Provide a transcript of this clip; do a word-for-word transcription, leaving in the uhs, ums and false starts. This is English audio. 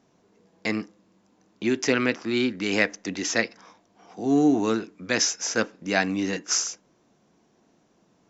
and ultimately they have to decide who will best serve their needs